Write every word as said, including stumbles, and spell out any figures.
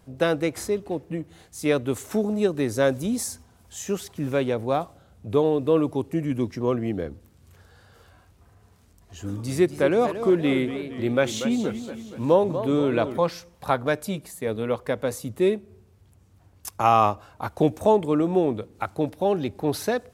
d'indexer le contenu, c'est-à-dire de fournir des indices sur ce qu'il va y avoir dans, dans le contenu du document lui-même. Je vous disais tout à l'heure que les, les machines manquent de l'approche pragmatique, c'est-à-dire de leur capacité à, à comprendre le monde, à comprendre les concepts